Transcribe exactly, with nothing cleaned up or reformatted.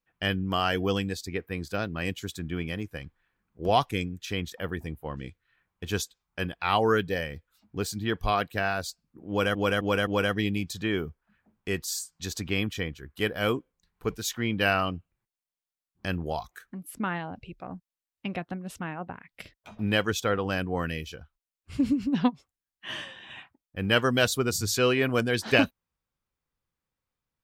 and my willingness to get things done, my interest in doing anything. Walking changed everything for me. It's just an hour a day. Listen to your podcast, whatever, whatever, whatever, whatever you need to do. It's just a game changer. Get out, put the screen down, and walk. And smile at people and get them to smile back. Never start a land war in Asia. No. And never mess with a Sicilian when there's death.